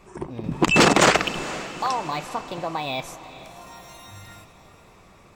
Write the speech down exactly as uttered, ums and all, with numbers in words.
Mm. Oh my fucking god, my ass.